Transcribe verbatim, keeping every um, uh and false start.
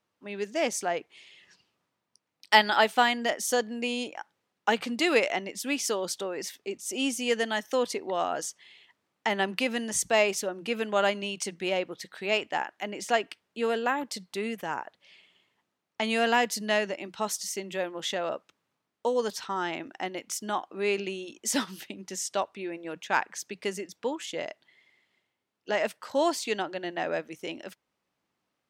me with this? Like, and I find that suddenly I can do it, and it's resourced, or it's it's easier than I thought it was, and I'm given the space, or I'm given what I need to be able to create that. And it's like you're allowed to do that, and you're allowed to know that imposter syndrome will show up all the time, and it's not really something to stop you in your tracks, because it's bullshit. Like, of course you're not going to know everything. Of